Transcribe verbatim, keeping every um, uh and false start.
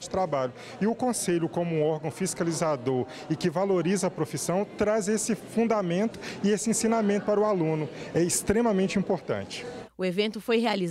de trabalho. E o Conselho, como um órgão fiscalizador e que valoriza a profissão, traz esse fundamento e esse ensinamento para o aluno. É extremamente importante. O evento foi realizado